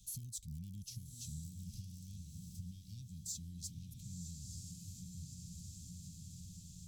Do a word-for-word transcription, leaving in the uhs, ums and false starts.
Fields Community Church in Northern Colorado from our Advent series Love Came Down.